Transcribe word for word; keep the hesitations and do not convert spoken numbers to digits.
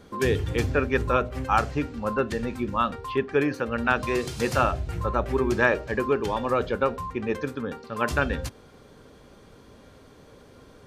Hector के तहत आर्थिक मदद देने की मांग शेतकरी संगठन के नेता तथा पूर्व विधायक एडवोकेट वामनराव चटप के नेतृत्व में संगठन ने